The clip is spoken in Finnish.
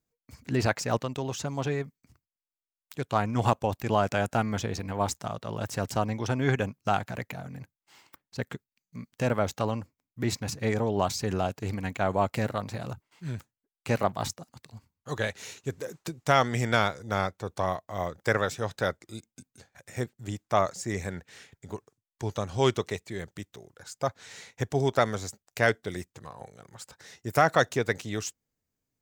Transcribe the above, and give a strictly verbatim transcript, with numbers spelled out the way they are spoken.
lisäksi sieltä on tullut semmoisia jotain nuhapotilaita ja tämmöisiä sinne vastaanotolle, että sieltä saa niinku sen yhden lääkärikäynnin. Se terveystalon business ei rullaa sillä, että ihminen käy vaan kerran siellä, mm. kerran vastaanotolla. Okei, okay. Ja t- tämä mihin nämä, nämä tota, uh, terveysjohtajat, he viittaa siihen, niin kuin puhutaan hoitoketjujen pituudesta, he puhuu tämmöisestä käyttöliittymäongelmasta. Ja tämä kaikki jotenkin just